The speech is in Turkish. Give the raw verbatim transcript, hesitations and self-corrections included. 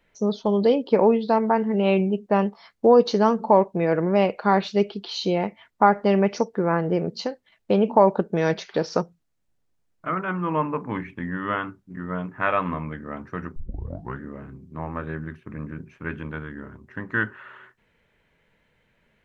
sonu değil ki. O yüzden ben hani evlilikten bu açıdan korkmuyorum ve karşıdaki kişiye, partnerime çok güvendiğim için beni korkutmuyor açıkçası. Önemli olan da bu işte güven, güven, her anlamda güven, çocuk güven, normal evlilik süreci, sürecinde de güven. Çünkü